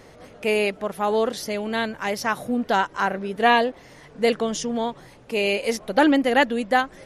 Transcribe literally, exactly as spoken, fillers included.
que por favor se unan a esa junta arbitral del consumo que es totalmente gratuita